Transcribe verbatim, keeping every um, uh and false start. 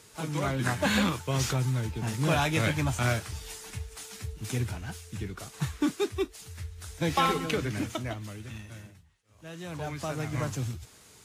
わかんないけどね。これあげときます。いけるかな？いけるか。今日でないですね、あんまりね。ラジオラッパーザキバチョフ。